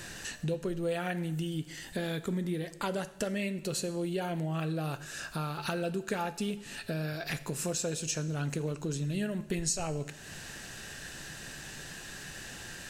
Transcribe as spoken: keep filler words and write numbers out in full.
dopo i due anni di eh, come dire adattamento, se vogliamo, alla, a, alla Ducati, eh, ecco, forse adesso ci andrà anche qualcosina. Io non pensavo che